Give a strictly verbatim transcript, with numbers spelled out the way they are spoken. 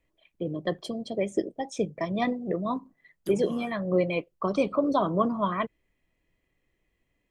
để mà tập trung cho cái sự phát triển cá nhân, đúng không? Ví Đúng dụ như rồi. là người này có thể không giỏi môn hóa